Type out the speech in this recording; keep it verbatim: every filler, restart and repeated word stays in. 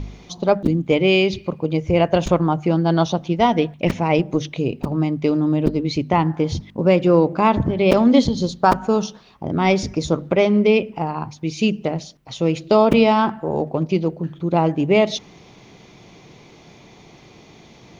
mostra o interés por coñecer a transformación da nosa cidade e fai pois, que aumente o número de visitantes. O vello cárcere é un deses espazos, ademais, que sorprende as visitas, a súa historia, o contido cultural diverso,